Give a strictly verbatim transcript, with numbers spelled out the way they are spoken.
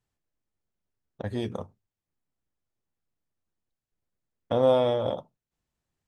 اكيد اه. انا